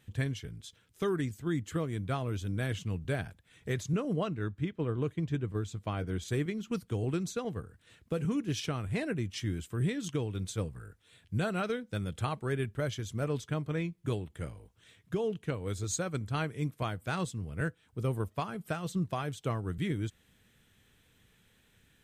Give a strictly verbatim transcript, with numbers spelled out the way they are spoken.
tensions, thirty-three trillion dollars in national debt. It's no wonder people are looking to diversify their savings with gold and silver. But who does Sean Hannity choose for his gold and silver? None other than the top-rated precious metals company, Goldco. Goldco is a seven-time Inc five thousand winner with over five thousand five-star reviews.